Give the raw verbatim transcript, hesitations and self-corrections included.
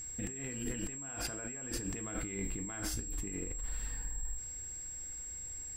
El, el tema salarial es el tema que, que más este,